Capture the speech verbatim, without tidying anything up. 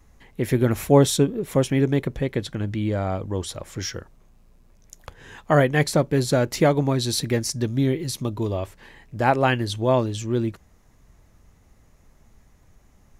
If you're going to force force me to make a pick, it's going to be uh, Rosa for sure. All right, next up is uh, Thiago Moises against Damir Ismagulov. That line as well is really